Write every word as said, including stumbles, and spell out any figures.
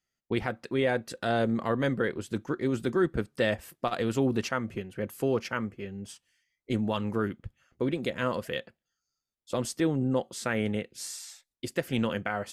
We had we had um I remember it was the gr- it was the group of death, but it was all the champions. We had four champions in one group, but we didn't get out of it. So I'm still not saying it's it's definitely not embarrassing.